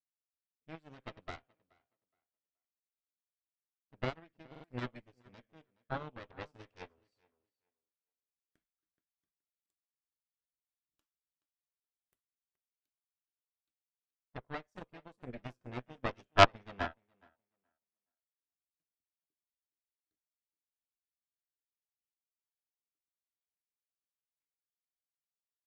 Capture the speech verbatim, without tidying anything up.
Usually for the back. The battery cables may be disconnected and followed by the rest of the cables. The coaxial cables can be disconnected by just dropping them out.